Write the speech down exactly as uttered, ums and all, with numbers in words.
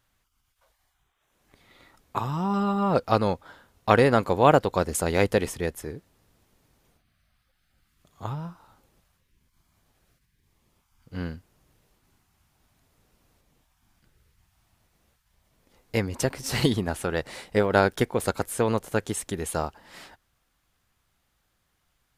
ああ、あの、あれなんか藁とかでさ、焼いたりするやつ。ああー、うん。え、めちゃくちゃいいな、それ。え、俺は結構さ、カツオのたたき好きでさ、